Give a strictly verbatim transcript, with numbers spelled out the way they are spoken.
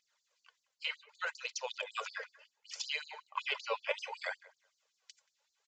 He reverently told their mother, "With you I go anywhere."